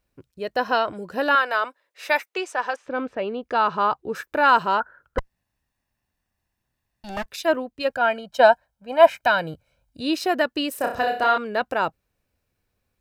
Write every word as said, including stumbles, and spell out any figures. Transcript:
यतः मुघलानां षष्टिसहस्रं सैनिकाः उष्ट्राः लक्षरूप्यकाणि च विनष्टानि, ईषदपि सफलतां न प्राप्तम्।